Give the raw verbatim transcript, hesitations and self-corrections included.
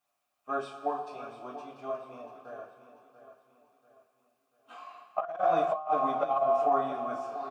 Verse fourteen, would you join me in prayer? Our Heavenly Father, we bow before you with